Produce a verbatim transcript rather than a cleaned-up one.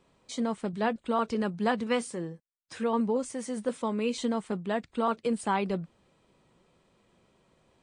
of a blood clot in a blood vessel. Thrombosis is the formation of a blood clot inside a